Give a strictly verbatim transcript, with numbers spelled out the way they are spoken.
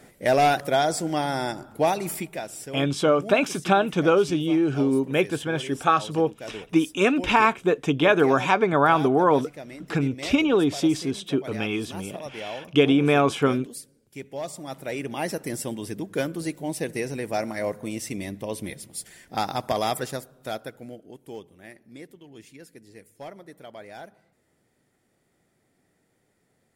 Ela traz uma qualificação. And so thanks a ton to those of you who make this ministry possible. The impact that together we're having around the world continually ceases to amaze me. I get emails from que possam atrair mais atenção dos educandos e, com certeza, levar maior conhecimento aos mesmos. A, a palavra já trata como o todo, né? Metodologias, quer dizer, forma de trabalhar